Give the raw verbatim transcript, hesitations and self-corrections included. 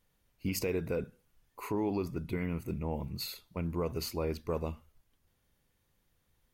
He stated that "cruel is the doom of the Norns, when brother slays brother".